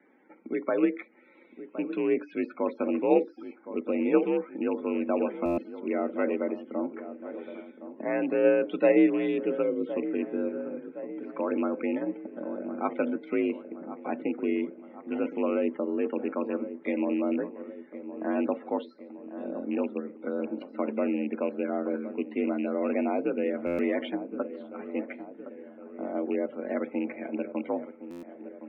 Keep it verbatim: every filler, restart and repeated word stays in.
week by week. In two weeks we scored seven goals. We play in Yıldırım. In Yıldırım with our fans, we are very, very strong. And uh, today we deserve to fulfill the, the score, in my opinion. Uh, after the three, I think we accelerate a little because of the game on Monday. And of course, uh, Yıldırım, uh, sorry, Birmingham, because they are a good team and they're organized, they have a reaction. But I think uh, we have everything under control.